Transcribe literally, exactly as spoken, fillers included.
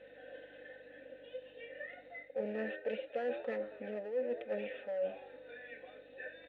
У нас приставка не ловит Wi-Fi.